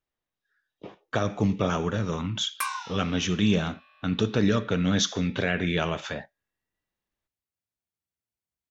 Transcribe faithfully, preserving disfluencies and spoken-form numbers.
Cal complaure, doncs, la majoria en tot allò que no és contrari a la fe.